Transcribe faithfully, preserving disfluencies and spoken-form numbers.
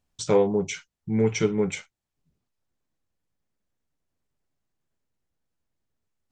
gustado mucho, mucho, mucho.